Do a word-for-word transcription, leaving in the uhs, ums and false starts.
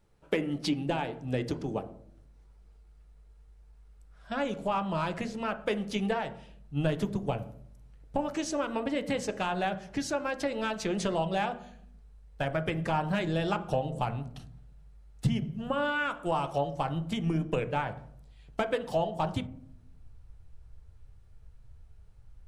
เป็นจริงได้ในทุกๆวันให้ความหมายคริสต์มาสเป็นจริงได้ในทุกๆวันเพราะว่าคริสต์มาสมันไม่ใช่เทศกาลแล้วคริสต์มาสไม่ใช่งานเฉลิมฉลองแล้วแต่มันเป็นการให้และรับของขวัญที่มากกว่าของขวัญที่มือเปิดได้มันเป็นของขวัญที่